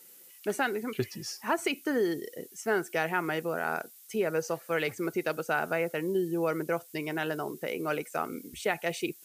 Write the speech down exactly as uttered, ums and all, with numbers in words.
Men sen liksom, här sitter vi svenskar hemma i våra tv-soffor liksom, och tittar på så här, vad heter det, nyår med drottningen eller någonting och liksom käkar chips